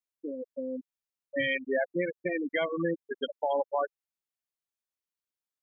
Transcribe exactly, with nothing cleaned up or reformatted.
And the Afghanistani government is going to fall apart.